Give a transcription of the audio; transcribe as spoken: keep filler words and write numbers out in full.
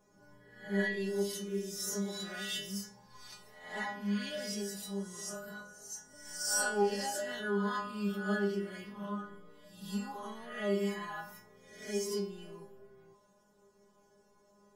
and able to read some directions at communities of total subconscious. So it doesn't matter what you want to do later on, you already have placed in you